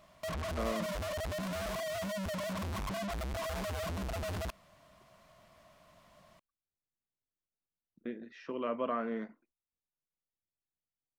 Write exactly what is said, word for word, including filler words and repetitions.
اه الشغل عبارة عن ايه؟